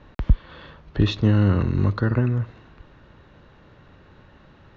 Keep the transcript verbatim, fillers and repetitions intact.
песня макарена